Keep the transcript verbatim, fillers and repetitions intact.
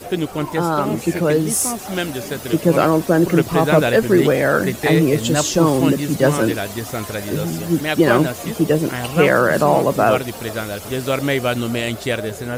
um, because, because Arnold Glenn can pop up everywhere, and he has just shown that he doesn't, you know, he doesn't care at all about